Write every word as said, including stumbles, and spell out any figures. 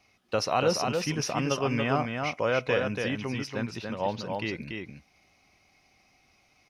Das alles, das alles und vieles, und vieles andere mehr, mehr steuert der Entsiedlung des ländlichen Raums entgegen. entgegen.